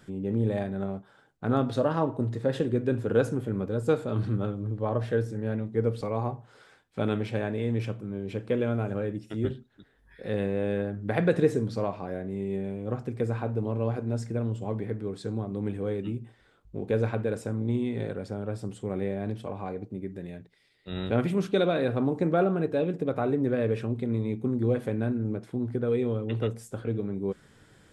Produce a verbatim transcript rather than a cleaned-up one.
جميلة يعني. أنا أنا بصراحة كنت فاشل جدا في الرسم في المدرسة، فما ما بعرفش أرسم يعني وكده بصراحة. فأنا مش ه- يعني إيه مش هت- مش هتكلم أنا عن الهواية دي كتير. أه بحب أترسم بصراحة يعني. رحت لكذا حد مرة، واحد ناس كده من صحابي بيحبوا يرسموا، عندهم الهواية دي. وكذا حد رسمني رسم رسم صورة ليا يعني، بصراحة عجبتني جدا يعني. مم. فما فيش مشكلة بقى. طب ممكن بقى لما نتقابل تبقى تعلمني بقى يا باشا، ممكن يكون جوايا فنان مدفون كده وإيه وأنت تستخرجه من جوايا.